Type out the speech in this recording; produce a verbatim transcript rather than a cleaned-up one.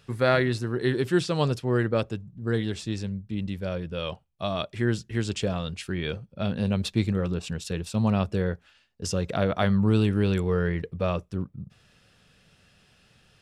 who values the if you're someone that's worried about the regular season being devalued, though, uh, here's here's a challenge for you, uh, and I'm speaking to our listeners today. If someone out there is like, I, I'm really really worried about the